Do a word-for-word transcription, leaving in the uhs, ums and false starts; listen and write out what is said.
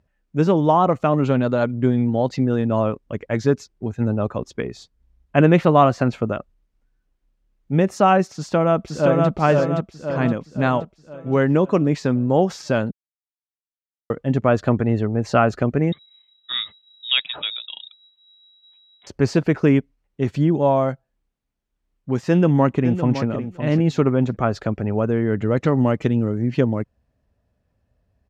There's a lot of founders right now that are doing multi-million dollar like exits within the no-code space. And it makes a lot of sense for them. Mid-sized to startups, to startups, uh, enterprise, uh, enterprise uh, kind of. Uh, now, uh, where no-code makes the most sense for enterprise companies or mid-sized companies, specifically, if you are within the marketing, the function marketing of function. any sort of enterprise company, whether you're a director of marketing or a V P of marketing,